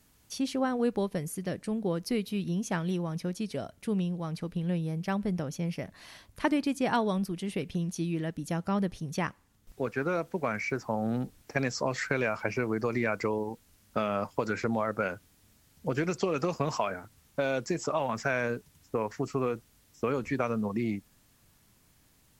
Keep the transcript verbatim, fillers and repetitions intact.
七十万微博粉丝的中国最具影响力网球记者、著名网球评论员张奋斗先生，他对这届澳网组织水平给予了比较高的评价。我觉得不管是从 Tennis Australia 还是维多利亚州呃，或者是墨尔本，我觉得做的都很好呀。呃，这次澳网赛所付出的所有巨大的努力，